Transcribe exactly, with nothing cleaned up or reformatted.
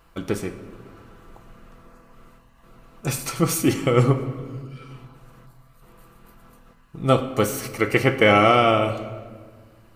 El P C. Es demasiado. No, pues creo que G T A.